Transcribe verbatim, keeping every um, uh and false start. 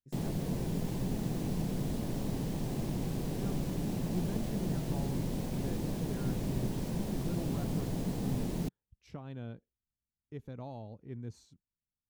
Now, you mentioned in your poem that there is little reference to China, if at all, in this